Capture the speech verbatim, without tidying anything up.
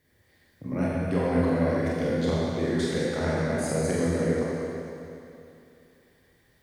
semmoinen jonnekoneyhtiö, niin soitettiin yksi keikka heidän kanssaan ja silloin kävi tota